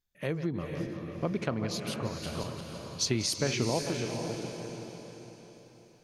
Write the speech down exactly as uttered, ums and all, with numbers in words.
every month by becoming a subscriber. See special offers.